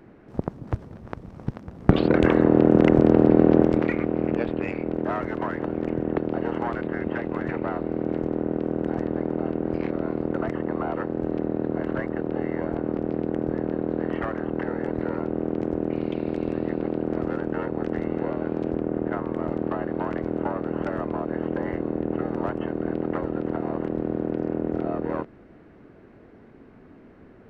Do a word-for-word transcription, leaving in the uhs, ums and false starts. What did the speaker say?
Yes, Dean. Uh, good morning. I just wanted to check with you about, I think about the, uh, the Mexican matter. I think that the, uh, the, the shortest period uh, that you could uh, really do it would be uh, come uh, Friday morning for the ceremony, staying through luncheon at the President's house. Uh,